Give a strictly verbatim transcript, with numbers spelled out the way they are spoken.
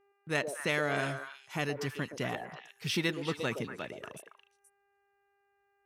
that Sarah had a different dad because she didn't look like anybody else.